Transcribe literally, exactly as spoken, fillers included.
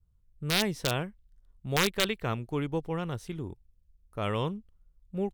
নাই ছাৰ, মই কালি কাম কৰিব পৰা নাছিলো কাৰণ মোৰ